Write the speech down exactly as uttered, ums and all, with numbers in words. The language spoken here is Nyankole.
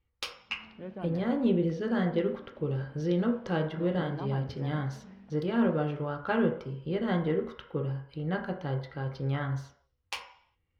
Enyanya ibiri z'erangi erikutukura ziine obutaagi bw'erangi ya kinyaatsi ziri aha rubaju rwa karoti y'erangi erikutukura eine akataagi ka kinyaatsi.